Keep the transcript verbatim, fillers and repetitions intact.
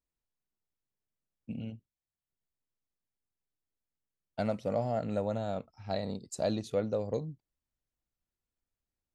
م- انا بصراحه، أنا لو انا ه- يعني اتسال لي السؤال ده وهرد،